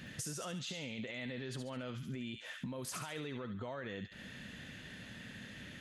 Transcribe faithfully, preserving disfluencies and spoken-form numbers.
This is Unchained, and it is one of the most highly regarded